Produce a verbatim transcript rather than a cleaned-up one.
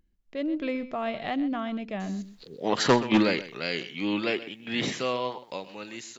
Been blue by N nine again. Oh, song you like? Like you like English song or Malay song?